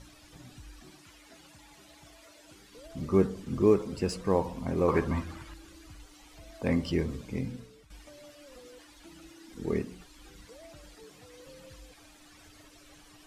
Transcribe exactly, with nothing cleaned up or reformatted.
Good, good. Just proc. I love it, man. Thank you. Okay. Wait.